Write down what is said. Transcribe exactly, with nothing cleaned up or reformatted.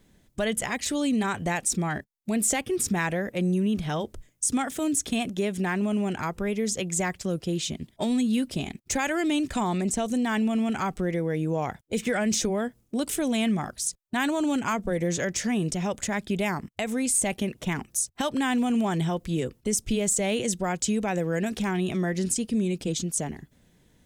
But it's actually not that smart. When seconds matter and you need help, smartphones can't give nine one one operators exact location. Only you can. Try to remain calm and tell the nine one one operator where you are. If you're unsure, look for landmarks. nine one one operators are trained to help track you down. Every second counts. Help nine one one help you. This P S A is brought to you by the Roanoke County Emergency Communications Center.